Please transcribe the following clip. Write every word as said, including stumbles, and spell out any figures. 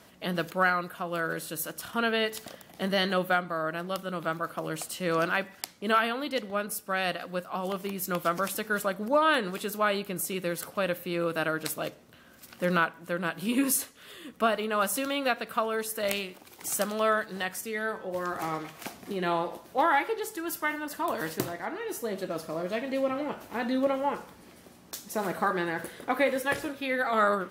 and the brown color is just a ton of it. And then November, and I love the November colors too. And I, you know, I only did one spread with all of these November stickers, like one, which is why you can see there's quite a few that are just like, they're not, they're not used. But, you know, assuming that the colors stay similar next year, or, um, you know, or I could just do a spread in those colors. Because, like, I'm not a slave to those colors. I can do what I want. I do what I want. Sound like Cartman there. Okay, this next one here are